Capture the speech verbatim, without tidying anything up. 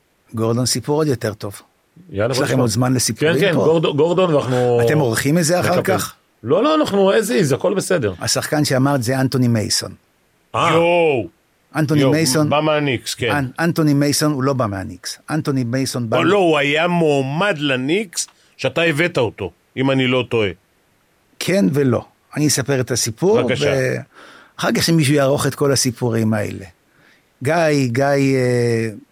גורדון סיפור עוד יותר טוב. יש לכם עוד זמן לסיפורים פה? כן, כן, גורדון, ואנחנו... אתם עורכים את זה אחר כך? לא, לא, אנחנו איזה, זה הכל בסדר. השחקן שאמרת זה אנטוני מייסון. יואו! אנטוני מייסון... בא מהניקס, כן. אנטוני מייסון הוא לא בא מהניקס. אנטוני מייסון בא... לא, הוא היה מועמד לניקס שאתה הבאת אותו, אם אני לא טועה. כן ולא. אני אספר את הסיפור. בבקשה. אחר כך שמישהו יערוך את כל הסיפורים האלה. גיא, גיא